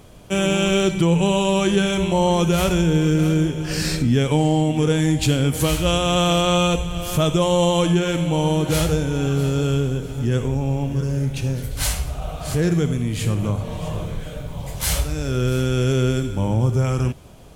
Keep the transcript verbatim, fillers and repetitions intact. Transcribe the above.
دعای مادره یه عمره که فقط فدای مادره، یه عمره که خیر ببینی انشالله. مادر